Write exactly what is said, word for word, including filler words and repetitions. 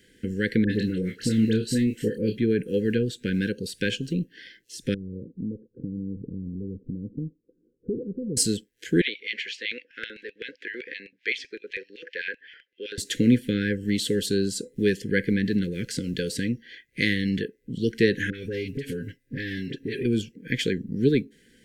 of recommended naloxone dosing for opioid overdose by medical specialty. It's by Nick Connors and Lewis Nelson. I thought this is pretty interesting. Um, they went through and basically what they looked at was twenty-five resources with recommended naloxone dosing and looked at how they differed. And it, it was actually really